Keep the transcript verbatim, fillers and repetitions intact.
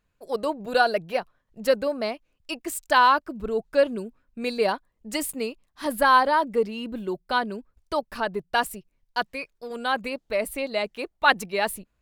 ਉਦੋਂ ਬੁਰਾ ਲੱਗਿਆ ਜਦੋਂ ਮੈਂ ਇੱਕ ਸਟਾਕ ਬਰੋਕਰ ਨੂੰ ਮਿਲਿਆ ਜਿਸ ਨੇ ਹਜ਼ਾਰਾਂ ਗ਼ਰੀਬ ਲੋਕਾਂ ਨੂੰ ਧੋਖਾ ਦਿੱਤਾ ਸੀ ਅਤੇ ਉਨ੍ਹਾਂ ਦੇ ਪੈਸੇ ਲੈ ਕੇ ਭੱਜ ਗਿਆ ਸੀ।